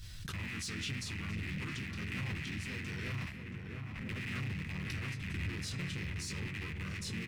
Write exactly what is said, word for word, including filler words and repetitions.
Conversations surrounding emerging technologies like A I. Right now on the podcast, you can hear a special episode where Ransom